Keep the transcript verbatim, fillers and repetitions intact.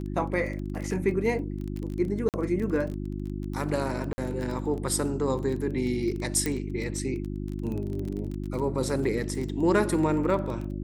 sampai action figurnya itu juga koleksi juga. Ada ada ada aku pesen tuh waktu itu di Etsy di Etsy. Hmm. Aku pesan di Etsy murah cuman berapa?